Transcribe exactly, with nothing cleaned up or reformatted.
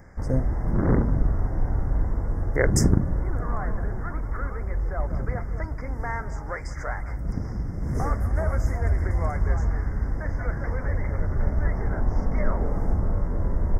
See? Get. That is really proving itself to be a thinking man's racetrack. I've never seen anything like this. This is a clinic of precision and skill.